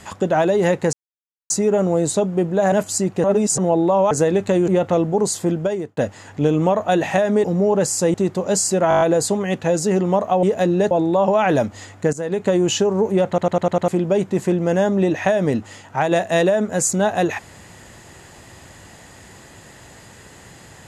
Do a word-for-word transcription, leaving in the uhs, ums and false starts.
يحقد عليها كثيرا ويسبب لها نفسي كثيرا، والله ذلك يؤية البرص في البيت للمرأة الحامل أمور السيئة تؤثر على سمعة هذه المرأة التي والله أعلم. كذلك يشير رؤية في البيت في المنام للحامل على آلام أثناء الحمل